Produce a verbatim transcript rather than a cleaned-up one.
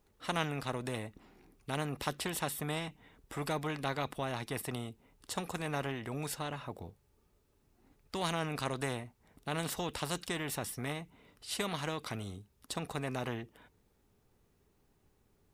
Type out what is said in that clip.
하나는 가로되 나는 밭을 샀음에 불갑을 나가 보아야 하겠으니 청컨대 나를 용서하라 하고, 또 하나는 가로되 나는 소 다섯 개를 샀음에 시험하러 가니 청컨대 나를